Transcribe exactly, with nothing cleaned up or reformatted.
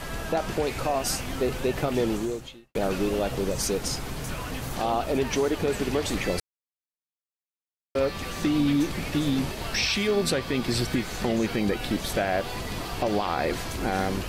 that point cost, they, they come in real cheap, and I really like where that sits. Uh, and enjoyed it because of the emergency trails. Uh, the the shields, I think, is just the only thing that keeps that alive. Um,